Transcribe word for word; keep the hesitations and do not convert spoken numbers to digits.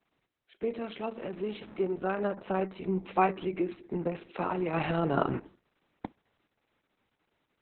Später schloss er sich dem seinerzeitigen Zweitligisten Westfalia Herne an.